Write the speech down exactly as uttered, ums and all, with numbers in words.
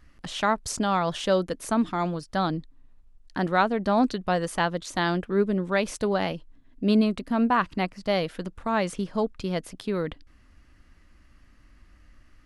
A sharp snarl showed that some harm was done, and rather daunted by the savage sound, Reuben raced away, meaning to come back next day for the prize he hoped he had secured.